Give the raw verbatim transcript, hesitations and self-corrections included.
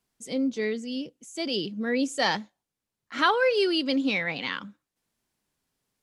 in Jersey City. Marisa, how are you even here right now?